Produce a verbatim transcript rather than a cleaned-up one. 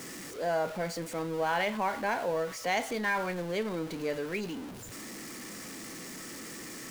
uh, person from loud at heart dot org. Sassy and I were in the living room together reading.